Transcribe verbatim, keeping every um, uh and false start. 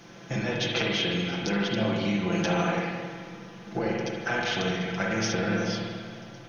In education, there is no you and I. Wait, actually, I guess there is.